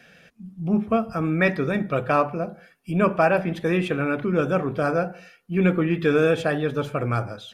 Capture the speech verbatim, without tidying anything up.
Bufa amb mètode implacable i no para fins que deixa la natura derrotada i una collita de deixalles desfermades.